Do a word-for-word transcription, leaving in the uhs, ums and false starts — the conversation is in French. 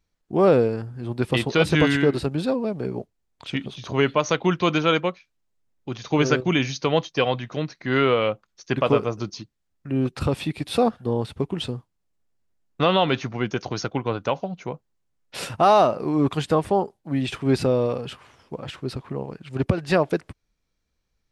Ouais, ils ont des Et façons toi, assez particulières de tu, s'amuser, ouais, mais bon, tu, chacun son tu truc. trouvais pas ça cool, toi, déjà à l'époque? Ou tu trouvais ça Euh, cool et justement, tu t'es rendu compte que euh, c'était de pas ta quoi? tasse de thé? Le trafic et tout ça? Non, c'est pas cool ça. Non, non, mais tu pouvais peut-être trouver ça cool quand t'étais enfant, tu vois. Ah, euh, quand j'étais enfant, oui, je trouvais ça, je, ouais, je trouvais ça cool en vrai. Je voulais pas le dire en fait,